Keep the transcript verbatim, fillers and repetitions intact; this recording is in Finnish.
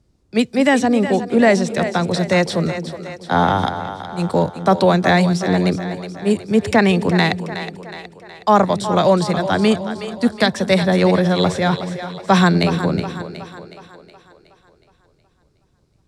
Miten sä niinku yleisesti ottaen, kun sä teet sun ää, niinku tatuointeja ihmisille, niin mitkä niinku ne arvot sulle on siinä? Tai tykkääkö sä tehdä juuri sellaisia vähän niin kuin